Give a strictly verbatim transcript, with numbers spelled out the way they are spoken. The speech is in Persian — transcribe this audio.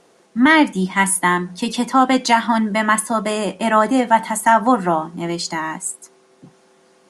مردی هستم که کتاب جهان بمثابه اراده و تصور را نوشته است.